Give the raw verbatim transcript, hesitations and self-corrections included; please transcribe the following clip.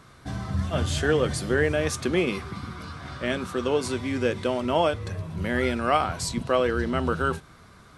Oh, it sure looks very nice to me. And for those of you that don't know it, Marion Ross, you probably remember her